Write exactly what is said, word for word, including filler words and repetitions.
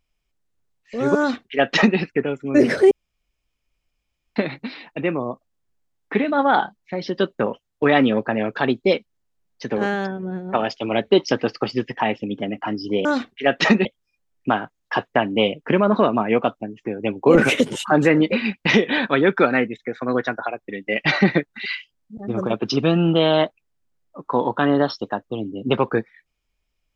すごい好きだったんですけど、その時。でも、車は最初ちょっと親にお金を借りて、ちょっと買わしてもらって、ちょっと少しずつ返すみたいな感じで、好きだったんで、まあ、買ったんで、車の方はまあ良かったんですけど、でもゴルフは完全にまあ良くはないですけど、その後ちゃんと払ってるんで。でもこれやっぱ自分で、こうお金出して買ってるんで、で、僕、